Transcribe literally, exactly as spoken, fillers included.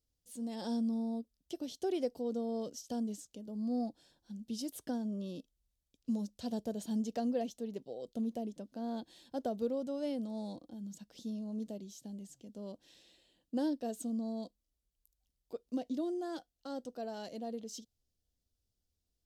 ですね、あの、結構一人で行動したんですけども、あの美術館にもうただたださんじかんぐらい一人でぼーっと見たりとか、あとはブロードウェイの、あの作品を見たりしたんですけど、なんかその、こまあ、いろんなアートから得られる刺